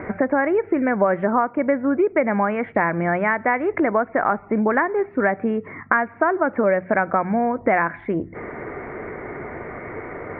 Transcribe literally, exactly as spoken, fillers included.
ستاره فیلم واژه‌ها که به زودی به نمایش در می‌آید در یک لباس آستین بلند صورتی از سالواتور فراگامو درخشید.